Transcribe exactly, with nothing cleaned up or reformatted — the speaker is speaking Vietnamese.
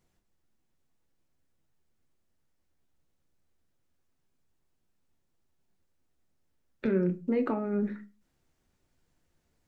Ừ, mấy con